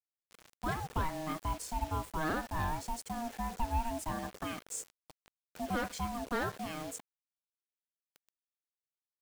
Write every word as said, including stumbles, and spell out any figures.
One one method suitable for all growers is to improve the rooting zone of plants. Good action with both hands